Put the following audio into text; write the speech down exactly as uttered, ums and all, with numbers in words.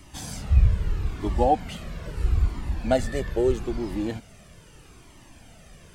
do golpe, mas depois do governo